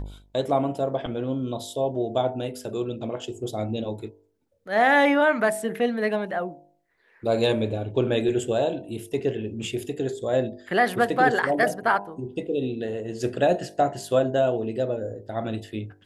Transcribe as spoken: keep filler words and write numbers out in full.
هيطلع منطقة أربح مليون نصاب، وبعد ما يكسب يقول له أنت مالكش فلوس عندنا وكده. ايوه بس الفيلم ده جامد قوي. ده جامد يعني، كل ما يجي له سؤال يفتكر، مش يفتكر السؤال، فلاش باك يفتكر بقى السؤال الاحداث ده، بتاعته. يفتكر ال- الذكريات بتاعت السؤال ده والإجابة اتعملت فيه.